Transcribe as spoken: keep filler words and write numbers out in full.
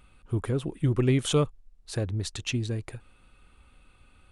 "Who cares what you believe, sir?" said Mister Cheesacre.